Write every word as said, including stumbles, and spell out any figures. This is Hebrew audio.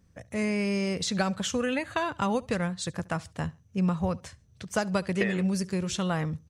שגם קשור אליך, האופרה שכתבת, אמהות, תוצג באקדמיה למוזיקה ירושלים.